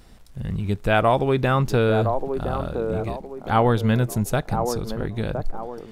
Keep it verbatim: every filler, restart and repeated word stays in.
And you get that all the way down to, uh, you get hours, minutes, and seconds, so it's very good.